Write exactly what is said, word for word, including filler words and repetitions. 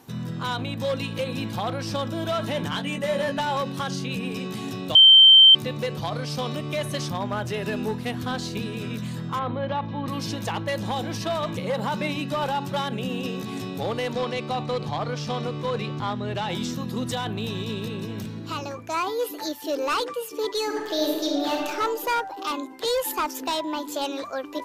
আমি বলি এই ধর্ষণ রোধে নারীদের দাও ফাঁসি, ধর্ষণ কেসে সমাজের মুখে হাসি। আমরা পুরুষ যাতে ধর্ষক এভাবেই গড়া প্রাণী, মনে মনে কত ধর্ষণ করি আমরাই শুধু জানি। Hello guys, if you like this video please give me a thumbs up and please subscribe my channel Urpit